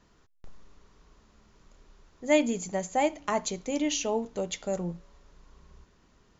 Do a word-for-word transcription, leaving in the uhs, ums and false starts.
зайдите на сайт а четыре шоу точка ру